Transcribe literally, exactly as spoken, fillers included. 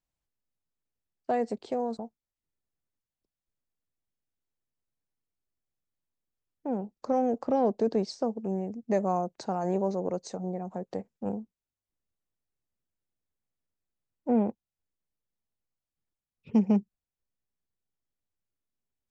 사이즈 키워서. 응, 그런, 그런 옷들도 있어. 언니, 내가 잘 안 입어서 그렇지, 언니랑 갈 때. 응, 응.